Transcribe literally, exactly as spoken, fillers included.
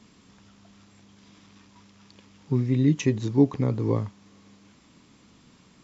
увеличить звук на два